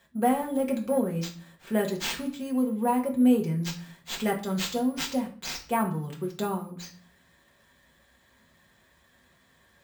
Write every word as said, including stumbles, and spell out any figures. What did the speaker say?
Bare-legged boys flirted sweetly with ragged maidens, slept on stone steps, gambled with dogs.